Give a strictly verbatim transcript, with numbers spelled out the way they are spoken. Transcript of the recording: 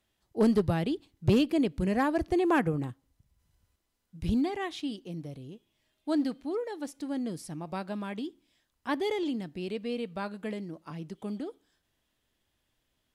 ಒಂದು ಬಾರಿ ಬೇಗನೆ ಪುನರಾವರ್ತನೆ ಮಾಡೋಣ. ಭಿನ್ನರಾಶಿ ಎಂದರೆ ಒಂದು ಪೂರ್ಣ ವಸ್ತುವನ್ನು ಸಮಭಾಗ ಮಾಡಿ ಅದರಲ್ಲಿನ ಬೇರೆ ಬೇರೆ ಭಾಗಗಳನ್ನು ಆಯ್ದುಕೊಂಡು